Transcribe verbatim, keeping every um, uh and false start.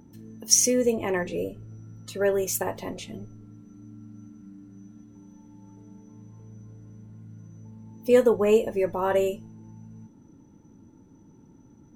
of soothing energy to release that tension. Feel the weight of your body